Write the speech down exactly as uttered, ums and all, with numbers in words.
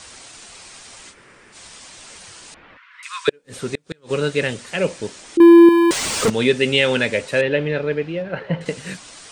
Pero en su tiempo yo me acuerdo que eran caros, pues. Como yo tenía una cachada de láminas repetidas,